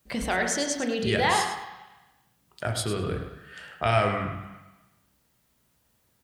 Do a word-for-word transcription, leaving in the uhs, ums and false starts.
catharsis when you do yes. that? Absolutely. Um,